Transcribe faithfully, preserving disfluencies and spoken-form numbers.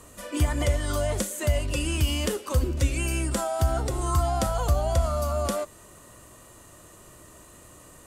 y anhelo es seguir contigo.